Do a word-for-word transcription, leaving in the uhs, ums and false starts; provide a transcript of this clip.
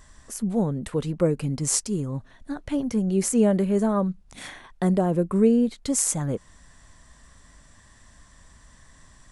want what he broke in to steal, that painting you see under his arm, and I've agreed to sell it.